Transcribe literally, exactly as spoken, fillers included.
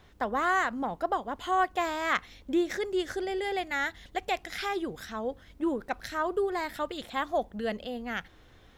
แต่ว่าหมอก็บอกว่าพ่อแกดีขึ้นดีขึ้นเรื่อยๆเลยนะแล้วแกก็แค่อยู่เขาอยู่กับเขาดูแลเขาไปอีกแค่หกเดือนเองอะ